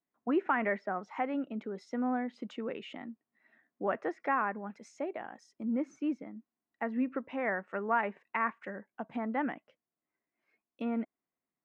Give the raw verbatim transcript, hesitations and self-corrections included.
we find ourselves heading into a similar situation. What does God want to say to us in this season as we prepare for life after a pandemic? In